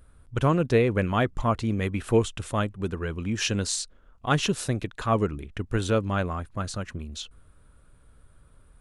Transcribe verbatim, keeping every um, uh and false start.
But on a day when my party may be forced to fight with the revolutionists, I should think it cowardly to preserve my life by such means.